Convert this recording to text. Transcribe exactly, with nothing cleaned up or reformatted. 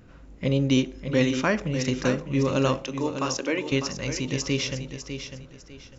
And indeed, barely five minutes later, we were allowed to go past the barricades and exit the station.